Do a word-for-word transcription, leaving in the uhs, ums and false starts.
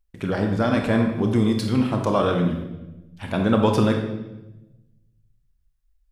الوحيد بتاعنا كان what do we need to do ان احنا نطلع revenue. احنا كان عندنا bottleneck